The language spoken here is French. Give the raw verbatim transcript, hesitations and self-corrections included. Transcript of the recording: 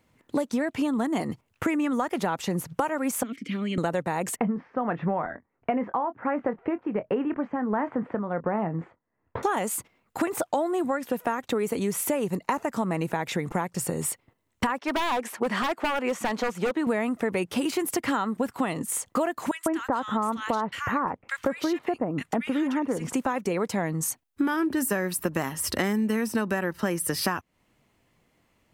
Like European linen, premium luggage options, buttery soft Italian leather bags, and so much more. And is all priced at fifty to eighty percent less than similar brands. Plus, Quince only works with factories that use safe and ethical manufacturing practices. Pack your bags with high-quality essentials you'll be wearing for vacations to come with Quince. Go to quince dot com slash pack for free shipping and three hundred sixty-five day returns. Mom deserves the best, and there's no better place to shop.